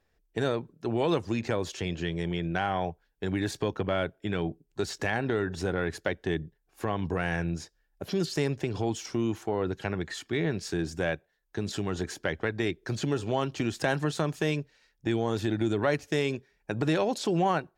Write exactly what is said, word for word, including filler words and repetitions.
you know, the world of retail is changing. I mean, now, and we just spoke about, you know, the standards that are expected from brands. I think the same thing holds true for the kind of experiences that consumers expect, right? They consumers want you to stand for something. They want you to do the right thing. But they also want